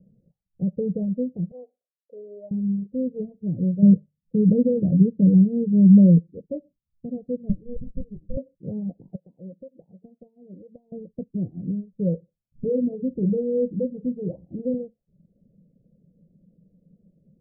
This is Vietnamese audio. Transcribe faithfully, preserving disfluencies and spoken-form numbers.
và từ chọn phương pháp học thì um, cái việc học lại như vậy thì bây giờ giáo viên sẽ là người vừa mở kiến thức, sau đó khi một người có kiến thức là đã tạo một kết quả trong cái những cái bài tập nhỏ như kiểu đưa một cái chủ đề, đưa một cái dự án như